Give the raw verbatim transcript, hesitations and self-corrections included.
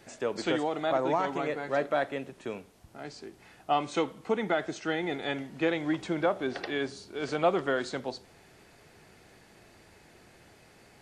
Still, because so you automatically by locking go right, it back, right back into tune. I see. Um, so putting back the string and, and getting retuned up is, is, is another very simple